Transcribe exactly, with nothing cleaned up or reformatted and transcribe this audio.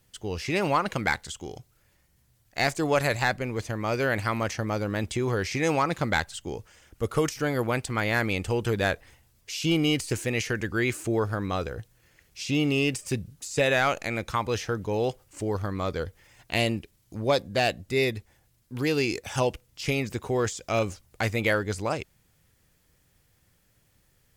school. She didn't want to come back to school. After what had happened with her mother and how much her mother meant to her, she didn't want to come back to school. But Coach Stringer went to Miami and told her that she needs to finish her degree for her mother. She needs to set out and accomplish her goal for her mother. And what that did really helped change the course of, I think, Erica's life.